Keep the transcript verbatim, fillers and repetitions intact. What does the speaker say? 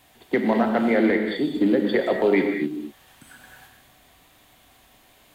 και μονάχα μία λέξη, τη λέξη απορρίπτει.